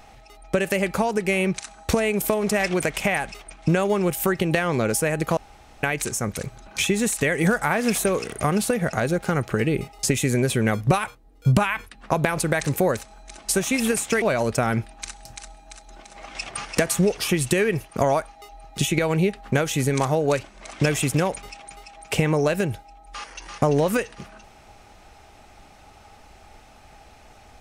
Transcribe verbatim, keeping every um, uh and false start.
But if they had called the game playing phone tag with a cat, no one would freaking download it. So they had to call Nights at something. She's just staring. Her eyes are so, honestly, her eyes are kind of pretty. See, she's in this room now. Bop, bop. I'll bounce her back and forth. So she's just straight away all the time. That's what she's doing. All right. Did she go in here? No, she's in my hallway. No, she's not. Cam eleven. I love it.